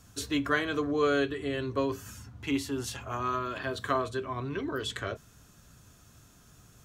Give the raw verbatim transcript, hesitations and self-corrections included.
The grain of the wood in both pieces uh, has caused it on numerous cuts.